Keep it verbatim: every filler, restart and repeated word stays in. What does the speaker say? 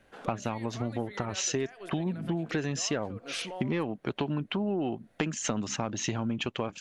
As aulas vão voltar a ser tudo presencial. E, meu, eu tô muito pensando, sabe, se realmente eu tô